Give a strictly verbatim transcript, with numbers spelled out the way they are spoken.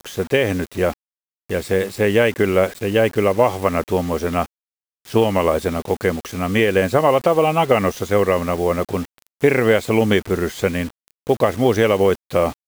tehnyt ja, ja se, se, jäi kyllä, se jäi kyllä vahvana tuommoisena suomalaisena kokemuksena mieleen. Samalla tavalla Naganossa seuraavana vuonna, kun hirveässä lumipyryssä, niin kukas muu siellä voittaa